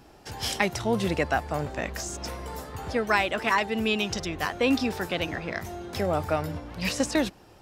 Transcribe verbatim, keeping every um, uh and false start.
I told you to get that phone fixed. You're right. Okay, I've been meaning to do that. Thank you for getting her here. You're welcome. Your sister's